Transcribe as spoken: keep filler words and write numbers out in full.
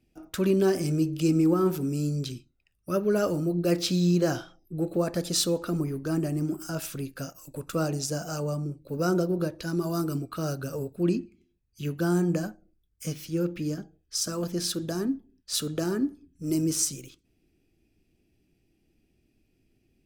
tulina emigga emiwanvu mingi wabula omugga Kiyira gukwata kisooka mu Uganda ne mu Africa okutwaliza awamu kubanga gugatta amawanga mukaaga okuli Uganda, Ethiopia, South Sudan, Sudan ne Misiri.